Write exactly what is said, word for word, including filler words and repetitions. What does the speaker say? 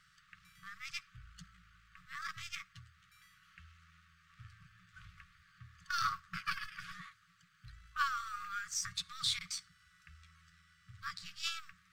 Oh, such bullshit. Fuck you, game.